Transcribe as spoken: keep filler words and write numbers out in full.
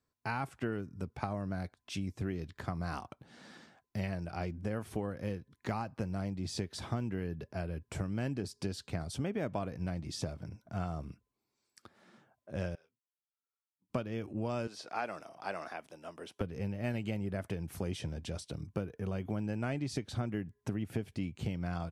after the Power Mac G three had come out. And I, therefore, it got the ninety-six hundred at a tremendous discount. So maybe I bought it in ninety-seven. Um, uh, but it was, I don't know. I don't have the numbers. But, in, and again, you'd have to inflation adjust them. But it, like when the ninety-six hundred three fifty came out,